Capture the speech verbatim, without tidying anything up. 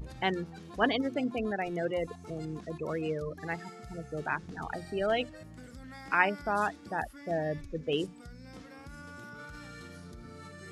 And one interesting thing that I noted in Adore You, and I have to kind of go back now, I feel like I thought that the, the base